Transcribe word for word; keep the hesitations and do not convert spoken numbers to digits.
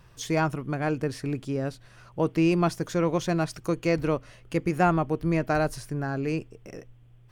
οι άνθρωποι μεγαλύτερης ηλικίας, ότι είμαστε, ξέρω εγώ, σε ένα αστικό κέντρο και πηδάμε από τη μία ταράτσα στην άλλη.